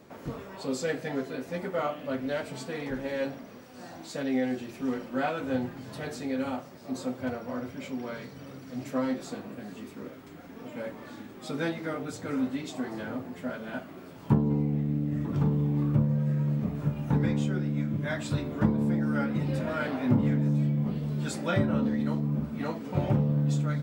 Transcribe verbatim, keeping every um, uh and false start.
So the same thing with, think about like natural state of your hand, sending energy through it, rather than tensing it up in some kind of artificial way and trying to send energy through it. Okay? So then you go, let's go to the D string now and try that. And make sure that you actually bring the finger out in time and mute it. Just lay it on there. You don't, you don't pull, you strike.